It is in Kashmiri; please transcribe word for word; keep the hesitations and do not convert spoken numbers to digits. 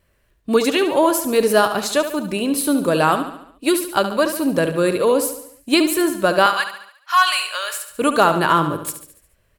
مُجرِم اوس مرزا اشرف الدین سُنٛد غۄلام یُس اکبر سُنٛد دربٲرۍ اوس ییٚمۍ سٕنٛز بغاوت حالٕے ٲس رُکاونہٕ آمٕژ۔